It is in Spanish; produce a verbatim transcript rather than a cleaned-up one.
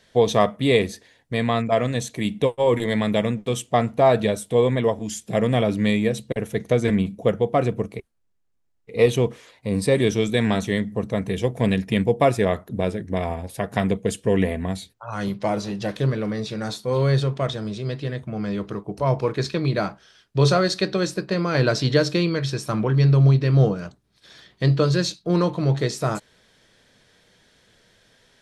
posapiés, me mandaron escritorio, me mandaron dos pantallas, todo me lo ajustaron a las medidas perfectas de mi cuerpo, parce, porque eso, en serio, eso es demasiado importante. Eso con el tiempo, parce, va, va, va sacando pues problemas. Ay, parce, ya que me lo mencionas todo eso, parce, a mí sí me tiene como medio preocupado, porque es que mira, vos sabes que todo este tema de las sillas gamers se están volviendo muy de moda. Entonces uno como que está